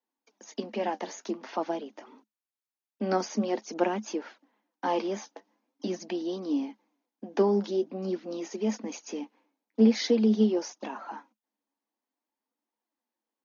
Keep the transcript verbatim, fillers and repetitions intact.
с императорским фаворитом. Но смерть братьев, арест, избиение, долгие дни в неизвестности лишили ее страха.